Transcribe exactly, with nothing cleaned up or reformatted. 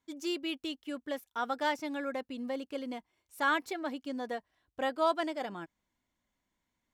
L. G. B. T. Q plus അവകാശങ്ങളുടെ പിൻവലിക്കലിന് സാക്ഷ്യം വഹിക്കുന്നത് പ്രകോപനകരമാണ്.